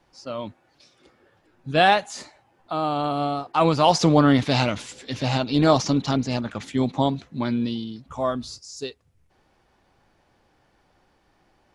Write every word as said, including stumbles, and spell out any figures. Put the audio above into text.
So that uh, I was also wondering if it had a if it had you know sometimes they have like a fuel pump when the carbs sit